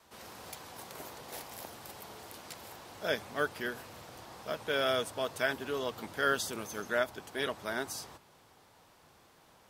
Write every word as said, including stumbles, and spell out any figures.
Hey, Mark here. Thought uh, it was about time to do a little comparison with our grafted tomato plants.